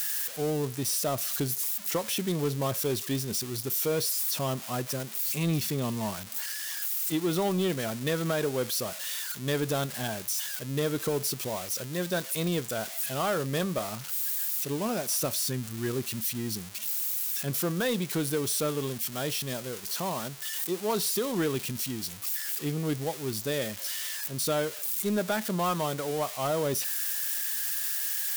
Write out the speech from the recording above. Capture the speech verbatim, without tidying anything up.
all of this stuff, because dropshipping was my first business. It was the first time I'd done anything online. It was all new to me. I'd never made a website. I'd never done ads. I'd never called suppliers. I'd never done any of that. And I remember that a lot of that stuff seemed really confusing. And for me, because there was so little information out there at the time, it was still really confusing, even with what was there. And so in the back of my mind, I always